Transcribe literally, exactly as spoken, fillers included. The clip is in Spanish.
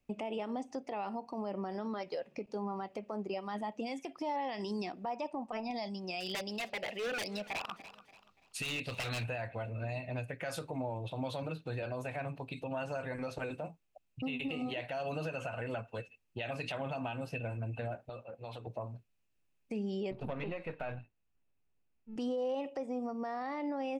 Aumentaría más tu trabajo como hermano mayor, que tu mamá te pondría más a tienes que cuidar a la niña, vaya acompaña a la niña y la niña para arriba y la niña para abajo. Sí, totalmente de acuerdo, ¿eh? En este caso, como somos hombres, pues ya nos dejan un poquito más a rienda suelta y uh-huh. ya cada uno se las arregla, pues. Ya nos echamos la mano si realmente nos ocupamos. Sí. ¿Tu familia qué tal? Bien, pues mi mamá no es